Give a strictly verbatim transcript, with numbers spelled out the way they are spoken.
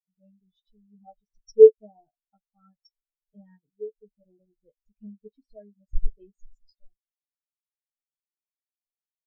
language too, you know, just to take a, a font and work with it a little bit to kind of get you started with the basics of storytelling.